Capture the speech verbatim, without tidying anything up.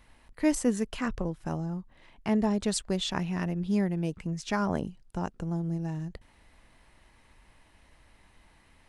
Chris is a capital fellow, and I just wish I had him here to make things jolly, thought the lonely lad.